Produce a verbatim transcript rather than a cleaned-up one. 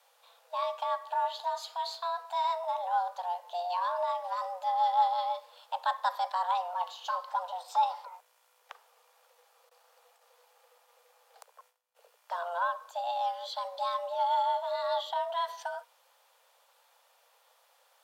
Я как proche je chantais de l'autre qui en a vingt-deux. Et pas tout à fait pareil, moi je chante comme je sais. Dans mentir, j'aime bien mieux un jeu de fou.